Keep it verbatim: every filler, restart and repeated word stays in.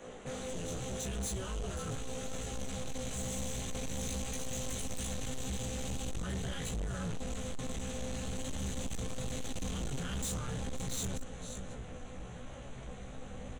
Right back here on the backside of the surface.